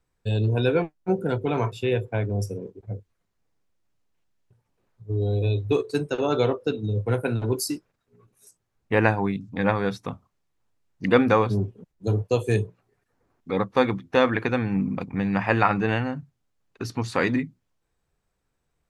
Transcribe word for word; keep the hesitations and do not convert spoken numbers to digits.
المهلبية ممكن اكلها محشية في حاجة مثلا ولا حاجة. ودقت انت بقى، جربت الكنافة النابلسي؟ يا لهوي يا لهوي يا اسطى، جامدة أوي يا اسطى. مم. جربتها فين؟ جربتها، جبتها قبل كده من من محل عندنا هنا اسمه الصعيدي.